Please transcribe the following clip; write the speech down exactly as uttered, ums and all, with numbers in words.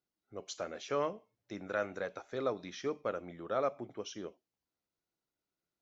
No obstant això, tindran dret a fer l'audició per a millorar la puntuació.